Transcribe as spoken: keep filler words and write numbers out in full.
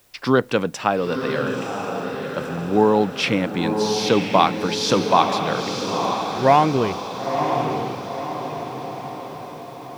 stripped of a title that they earned, of world champion soapbox for soapbox derby. Wrongly.